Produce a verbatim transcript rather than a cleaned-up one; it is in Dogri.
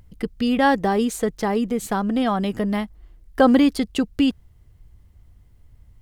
इक पीड़ादाई सच्चाई दे सामने औने कन्नै कमरे च चुप्पी